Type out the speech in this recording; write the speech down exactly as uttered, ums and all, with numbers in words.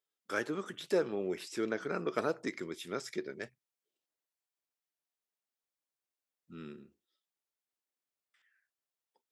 ガイドブック自体ももう必要なくなるのかなっていう気もしますけどね。うん。